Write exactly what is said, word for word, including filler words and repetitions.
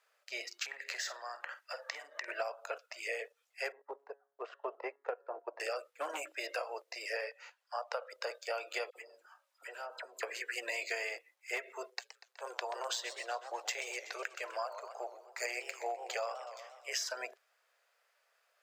कि चील के समान अत्यंत विलाप करती है। हे पुत्र, उसको देखकर तुमको दया क्यों नहीं पैदा होती है? माता पिता की आज्ञा बिना तुम कभी भी नहीं गए। हे पुत्र, तुम दोनों से बिना पूछे ही दूर के मार्ग को गए हो क्या? इस समय